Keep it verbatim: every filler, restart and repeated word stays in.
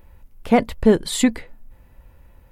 Candpæd Psyk